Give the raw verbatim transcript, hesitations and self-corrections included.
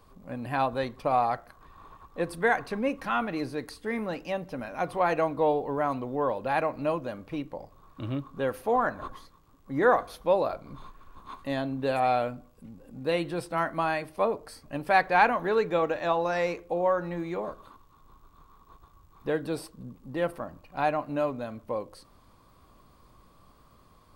and how they talk. It's very, to me, comedy is extremely intimate. That's why I don't go around the world. I don't know them people. Mm-hmm. They're foreigners. Europe's full of them. And uh, they just aren't my folks. In fact, I don't really go to L A or New York. They're just different. I don't know them folks.